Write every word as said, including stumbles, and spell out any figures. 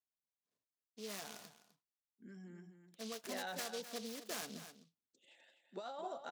Yeah. Mhm. And what kind of Yeah. travels have you done? Well,